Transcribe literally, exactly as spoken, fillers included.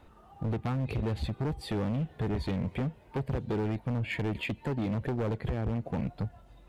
Le banche e le assicurazioni, per esempio, potrebbero riconoscere il cittadino che vuole creare un conto.